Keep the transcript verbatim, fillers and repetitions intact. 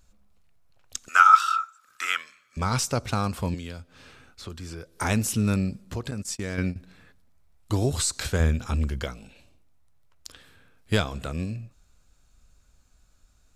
nach dem Masterplan von mir so diese einzelnen potenziellen Geruchsquellen angegangen. Ja, und dann